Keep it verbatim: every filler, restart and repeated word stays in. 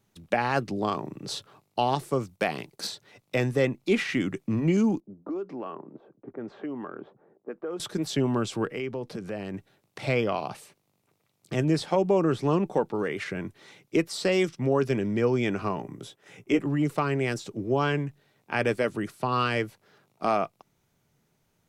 bad loans off of banks and then issued new good loans to consumers that those consumers were able to then pay off. And this Homeowners Loan Corporation, it saved more than a million homes. It refinanced one out of every five uh,